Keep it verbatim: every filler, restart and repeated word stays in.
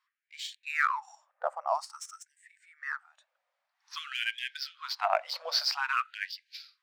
Ich gehe auch davon aus, dass das noch viel, viel mehr wird. So Leute, mein Besuch ist da. Ich muss jetzt leider abbrechen.